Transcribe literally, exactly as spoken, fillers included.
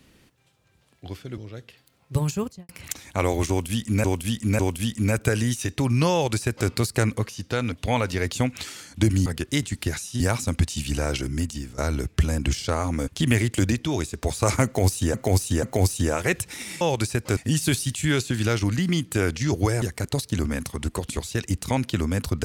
On refait le bon Jacques. Bonjour Jack. Alors aujourd'hui, aujourd'hui, aujourd'hui, Nathalie, c'est au nord de cette Toscane occitane, prend la direction de Miag et du Quercy. C'est un petit village médiéval plein de charme qui mérite le détour et c'est pour ça qu'on s'y, qu'on s'y, qu'on s'y arrête. Hors de cette, il se situe ce village aux limites du Rouergue, à quatorze kilomètres de Corte-sur-Ciel et trente kilomètres